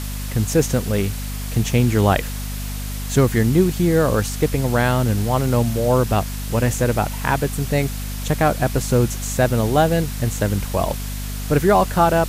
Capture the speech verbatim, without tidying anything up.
consistently can change your life. So if you're new here or skipping around and want to know more about what I said about habits and things, check out episodes seven eleven and seven twelve. But if you're all caught up,